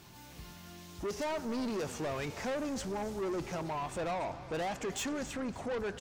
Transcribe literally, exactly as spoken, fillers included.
Without media flowing, coatings won't really come off at all, but after two or three quarter